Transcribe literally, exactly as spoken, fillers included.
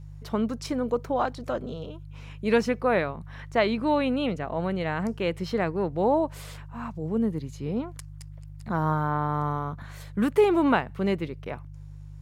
전 부치는 거 도와주더니 이러실 거예요. 자, 이구오이 님, 자, 어머니랑 함께 드시라고 뭐, 아, 뭐 보내드리지? 아, 루테인 분말 보내드릴게요.